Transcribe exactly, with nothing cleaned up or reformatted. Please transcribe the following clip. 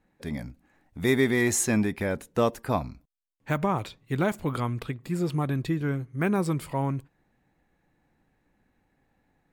w w w punkt syndicate punkt com. Herr Barth, Ihr Live-Programm trägt dieses Mal den Titel Männer sind Frauen,